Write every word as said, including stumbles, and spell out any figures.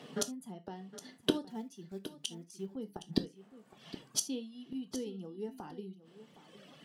天才班，多团体和组织集会反对。谢伊欲对纽约法律